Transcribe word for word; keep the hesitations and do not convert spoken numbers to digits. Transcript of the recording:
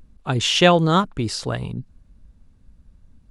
I shall not be slain.